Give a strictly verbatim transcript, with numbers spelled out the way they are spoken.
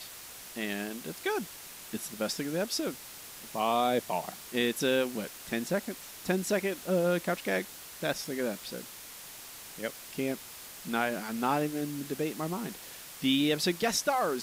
and it's good. It's the best thing of the episode by far. It's a what ten second ten second uh, couch gag. Best thing of the episode. Yep, can't. Not, I'm not even debate in my mind. The episode guest stars